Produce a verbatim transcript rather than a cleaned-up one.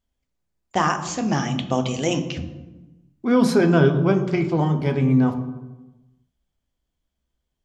That's a mind-body link. We also know when people aren't getting enough